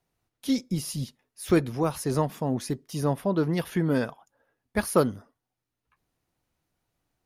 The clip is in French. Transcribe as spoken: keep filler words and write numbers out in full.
Qui, ici, souhaite voir ses enfants ou ses petits-enfants devenir fumeurs? Personne.